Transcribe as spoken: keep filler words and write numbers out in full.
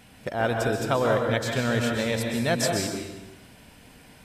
Added to the Telerik Next Generation A S P NetSuite,